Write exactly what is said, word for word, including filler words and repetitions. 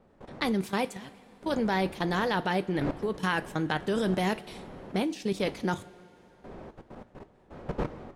Einem Freitag wurden bei Kanalarbeiten im Kurpark von Bad Dürrenberg menschliche Knochen